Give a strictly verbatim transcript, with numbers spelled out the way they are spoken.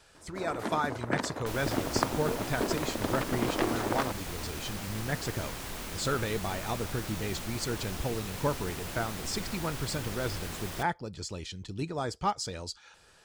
Three out of five New Mexico residents support the taxation of recreational marijuana legalization in New Mexico. A survey by Albuquerque-based Research and Polling Incorporated found that sixty-one percent of residents would back legislation to legalize pot sales,